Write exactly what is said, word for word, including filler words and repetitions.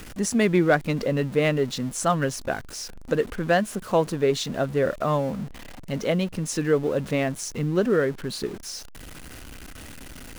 This may be reckoned an advantage in some respects, but it prevents the cultivation of their own and any considerable advance in literary pursuits.